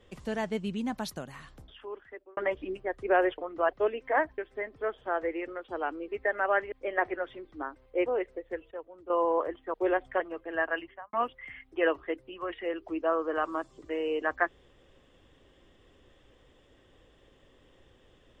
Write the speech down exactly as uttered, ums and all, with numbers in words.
Directora de Divina Pastora. Surge por una iniciativa de Mundo Católica, los centros a adherirnos a la milita naval en la que nos insma. Este es el segundo, el segundo escaño que la realizamos y el objetivo es el cuidado de la, de la casa.